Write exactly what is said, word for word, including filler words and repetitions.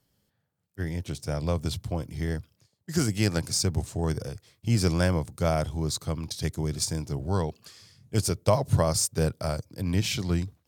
Very interesting. I love this point here because, again, like I said before, uh, he's a Lamb of God who has come to take away the sins of the world. It's a thought process that uh, initially